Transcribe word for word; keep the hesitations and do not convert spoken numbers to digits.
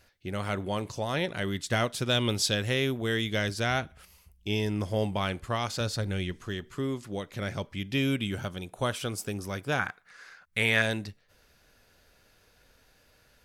You know, had one client, I reached out to them and said, hey, where are you guys at in the home buying process? I know you're pre-approved. What can I help you do? Do you have any questions? Things like that. And